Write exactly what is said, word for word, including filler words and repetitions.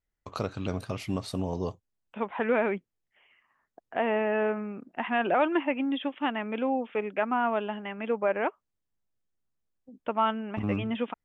فكر اكلمك علشان نفس الموضوع. طب حلو قوي. أم، احنا الاول محتاجين نشوف هنعمله في الجامعة ولا هنعمله برا. طبعا محتاجين مم. نشوف